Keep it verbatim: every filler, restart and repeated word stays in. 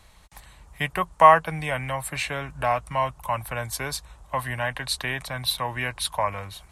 He took part in the unofficial Dartmouth conferences of United States and Soviet scholars.